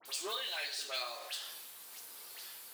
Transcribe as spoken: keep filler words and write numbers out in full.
What's really nice about